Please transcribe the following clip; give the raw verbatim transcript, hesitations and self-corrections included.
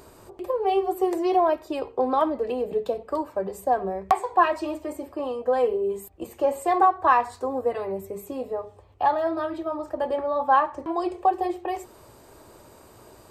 E também vocês viram aqui o nome do livro, que é Cool for the Summer? Essa parte em específico em inglês, Esquecendo a Parte do Um Verão Inesquecível, ela é o nome de uma música da Demi Lovato, muito importante para isso.